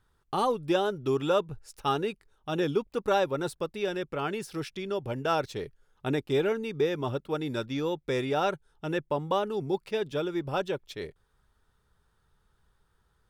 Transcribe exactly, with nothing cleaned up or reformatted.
આ ઉદ્યાન દુર્લભ, સ્થાનિક અને લુપ્તપ્રાય વનસ્પતિ અને પ્રાણીસૃષ્ટિનો ભંડાર છે અને કેરળની બે મહત્ત્વની નદીઓ પેરિયાર અને પમ્બાનું મુખ્ય જલવિભાજક છે.